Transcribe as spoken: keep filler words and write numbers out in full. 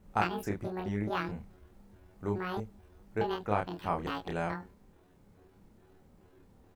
อ่านหนังสือพิมพ์นี้หรือยังรู้ไหมเรื่องกลายเป็นข่าวใหญ่ไปแล้ว